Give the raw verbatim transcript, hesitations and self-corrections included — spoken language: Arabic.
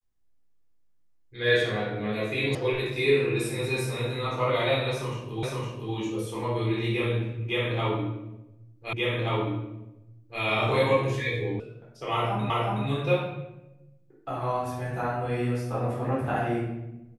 ماشي يا معلم، انا في مسؤول كتير لسه نازل السنه دي ان انا اتفرج عليه. انا لسه ما شفتهوش لسه ما شفتهوش بس هما بيقولوا لي جامد جامد قوي. جامد قوي. آه، اخويا برضو شافه. سمعت من- سمعت منه انت؟ اه، سمعت عنه. ايه يا اسطى، انا اتفرجت عليه.